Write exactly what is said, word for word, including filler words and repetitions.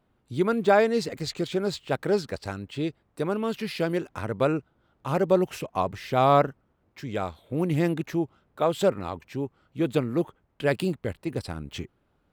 یِمن جاین أسۍ ایٚکسکرشنس چکرس گژھان چھِ تِمن منٛز چھُ شٲمِل أہربل أہربلُک سُہ آبشار چھُ یا ہوٗنۍ ہٮ۪نگ چھُ کوثر ناگ چھُ یوٚت زن لُکھ ٹریکنگ پٮ۪ٹھ تہِ گژھان چھِ